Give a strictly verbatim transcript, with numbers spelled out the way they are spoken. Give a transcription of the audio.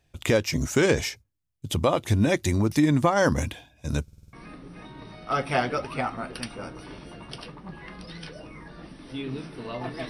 catching fish. It's about connecting with the environment and the... Okay, I got the count right. Thank God. Do you loop the level?